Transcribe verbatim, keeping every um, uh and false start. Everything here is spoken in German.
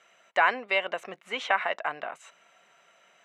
dann wäre das mit Sicherheit anders.